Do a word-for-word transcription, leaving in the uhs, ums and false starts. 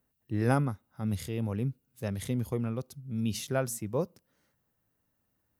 למה המחירים עולים, והמחירים יכולים לעלות משלל סיבות,